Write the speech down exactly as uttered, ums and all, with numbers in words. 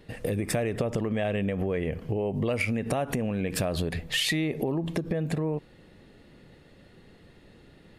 de care toată lumea are nevoie, o blajinitate în unele cazuri și o luptă pentru